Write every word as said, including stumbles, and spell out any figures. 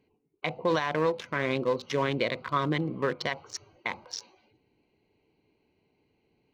equilateral triangles joined at a common vertex X.